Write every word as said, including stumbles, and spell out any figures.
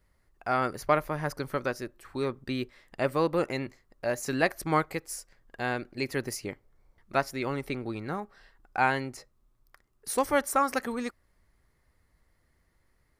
Uh, Spotify has confirmed that it will be available in uh, select markets um, later this year. That's the only thing we know, and so far it sounds like a really